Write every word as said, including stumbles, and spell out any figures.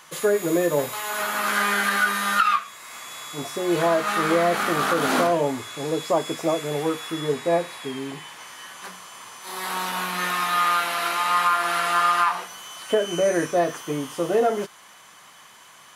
straight in the middle and see how it's reacting to the foam. It looks like it's not going to work too good at that speed. It's cutting better at that speed. So then I'm just